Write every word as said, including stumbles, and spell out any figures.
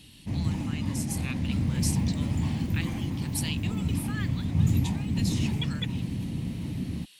on my this is happening list until Eileen kept saying, it would be fun, like, why don't we try this? Sure.